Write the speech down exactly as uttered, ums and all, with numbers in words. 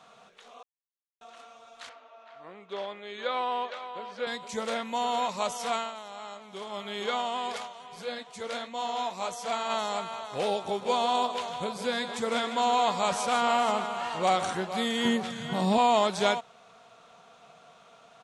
دنیا ذکر ما حسن، دنیا ذکر ما حسن، عقبا ذکر ما حسن، وقتی حاجت